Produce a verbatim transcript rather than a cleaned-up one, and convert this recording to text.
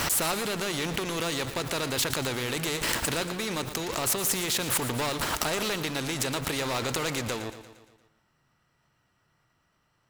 ಸಾವಿರದ ಎಂಟುನೂರ ಎಪ್ಪತ್ತರ ದಶಕದ ವೇಳೆಗೆ ರಗ್ಬಿ ಮತ್ತು ಅಸೋಸಿಯೇಷನ್ ಫುಟ್ಬಾಲ್ ಐರ್ಲೆಂಡಿನಲ್ಲಿ ಜನಪ್ರಿಯವಾಗತೊಡಗಿದ್ದವು.